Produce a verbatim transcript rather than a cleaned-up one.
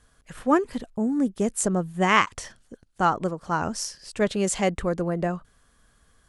If one could only get some of that, thought Little Klaus, stretching his head toward the window.